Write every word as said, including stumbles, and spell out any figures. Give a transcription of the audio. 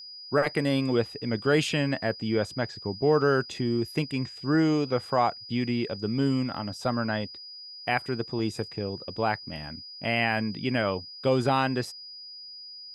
reckoning with immigration at the U S Mexico border to thinking through the fraught beauty of the moon on a summer night after the police have killed a black man. And, you know, goes on to